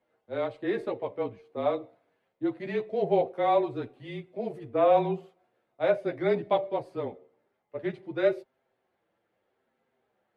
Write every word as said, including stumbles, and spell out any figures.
É, acho que esse é o papel do Estado. E eu queria convocá-los aqui, convidá-los a essa grande pactuação, para que a gente pudesse